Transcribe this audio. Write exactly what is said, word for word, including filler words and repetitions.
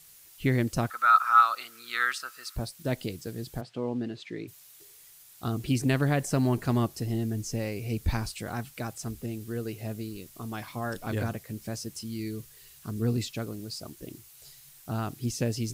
hear him talk about how in years of his past decades of his pastoral ministry, um, he's never had someone come up to him and say, "Hey, pastor, I've got something really heavy on my heart. I've yeah. got to confess it to you. I'm really struggling with something." Um, he says he's